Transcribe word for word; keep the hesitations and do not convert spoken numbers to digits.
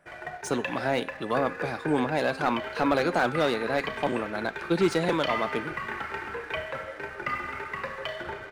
สรุปมาให้หรือว่าไปหาข้อมูลมาให้แล้วทำทำอะไรก็ตามที่เราอยากจะได้กับข้อมูลเหล่านั้นนะเพื่อที่จะให้มันออกมาเป็น